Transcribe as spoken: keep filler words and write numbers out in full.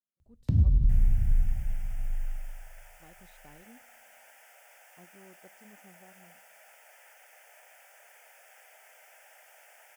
gut weiter steigen. Also dazu muss man sagen,